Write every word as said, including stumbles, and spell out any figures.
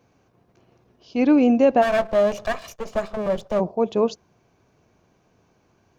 Хэрэв эндээ байгаа байвал гайхалтай сайхан морьтой өвхүүлж өөрсдөө